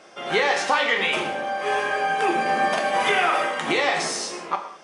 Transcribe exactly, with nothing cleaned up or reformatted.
Yes, tiger knee. Yes.